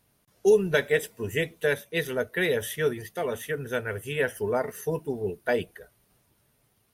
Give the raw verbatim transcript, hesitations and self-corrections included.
Un d'aquests projectes és la creació d'instal·lacions d'energia solar fotovoltaica.